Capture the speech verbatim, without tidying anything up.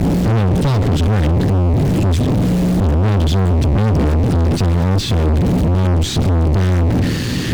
Well, Falk was great, and he's you know, well deserved to be there, but uh, also knows uh, that